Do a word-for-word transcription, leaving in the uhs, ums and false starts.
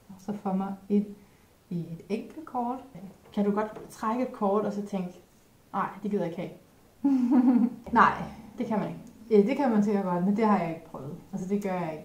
Og så for mig ind i et enkelt kort. Kan du godt trække et kort og så tænke, nej, det gider jeg ikke have. Nej, det kan man ikke. Ja, det kan man sikkert godt, men det har jeg ikke prøvet. Altså det gør jeg ikke.